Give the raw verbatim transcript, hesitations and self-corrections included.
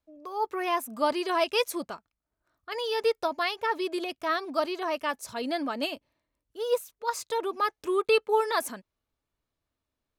सक्दो प्रयास गरिरहेकै छु त! अनि यदि तपाईँका विधिले काम गरिरहेका छैनन् भने, यी स्पष्ट रूपमा त्रुटिपूर्ण छन्।